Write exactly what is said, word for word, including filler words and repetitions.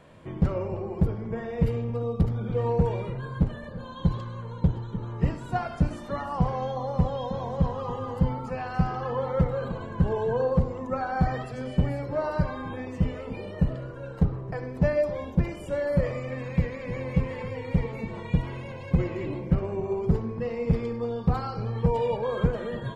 Know the name of the Lord is such a strong tower. Oh, the righteous will run to you, and they will be saved. We know the name of our Lord.